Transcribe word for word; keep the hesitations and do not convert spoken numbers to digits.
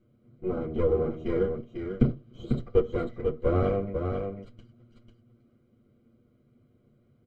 And the other one here, one here. Just clip down to the bottom, bottom.